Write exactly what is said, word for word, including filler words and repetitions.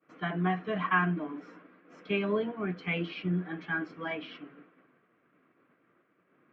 that method handles scaling, rotation, and translation.